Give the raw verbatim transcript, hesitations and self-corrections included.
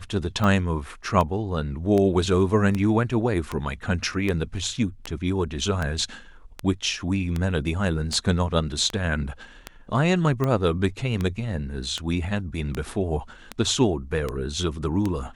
After the time of trouble and war was over, and you went away from my country in the pursuit of your desires, which we men of the islands cannot understand, I and my brother became again, as we had been before, the sword-bearers of the ruler.